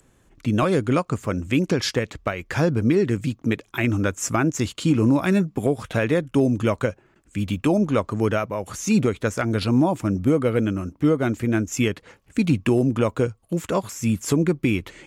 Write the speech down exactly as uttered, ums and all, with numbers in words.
Die neue Glocke von Winkelstedt bei Kalbemilde wiegt mit hundertzwanzig Kilo nur einen Bruchteil der Domglocke. Wie die Domglocke wurde aber auch sie durch das Engagement von Bürgerinnen und Bürgern finanziert. Wie die Domglocke ruft auch sie zum Gebet.